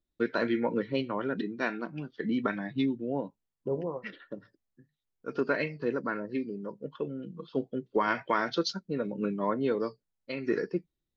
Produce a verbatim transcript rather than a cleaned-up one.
Với tại vì mọi người hay nói là đến Đà Nẵng là phải đi Bà Nà Hills đúng không? Đúng rồi. Thực ra em thấy là Bà Nà Hills thì nó cũng không không không quá quá xuất sắc như là mọi người nói nhiều đâu. Em thì lại thích